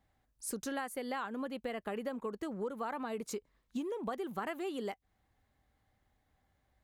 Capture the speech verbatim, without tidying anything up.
சுற்றுலா செல்ல அனுமதி பெற கடிதம் கொடுத்து ஒரு வாரம் ஆயிடுச்சு. இன்னும் பதில் வரவே இல்ல.